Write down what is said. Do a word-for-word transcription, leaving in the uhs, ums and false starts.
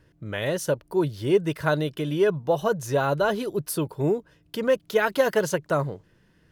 मैं सबको ये दिखाने के लिए बहुत ज़्यादा ही उत्सुक हूँ कि मैं क्या क्या कर सकता हूँ।